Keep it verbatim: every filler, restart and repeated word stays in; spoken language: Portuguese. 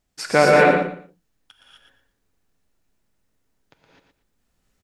Os caras.